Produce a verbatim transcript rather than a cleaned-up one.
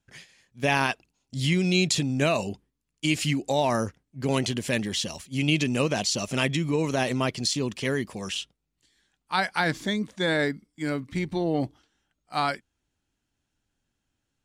that you need to know if you are going to defend yourself. You need to know that stuff. And I do go over that in my concealed carry course. I, I think that, you know, people, uh,